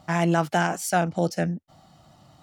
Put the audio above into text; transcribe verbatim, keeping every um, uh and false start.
I love that. So important.